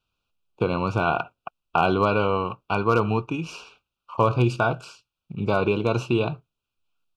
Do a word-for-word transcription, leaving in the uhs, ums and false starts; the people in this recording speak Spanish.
Tenemos a Álvaro, Álvaro Mutis, Jorge Isaacs, Gabriel García,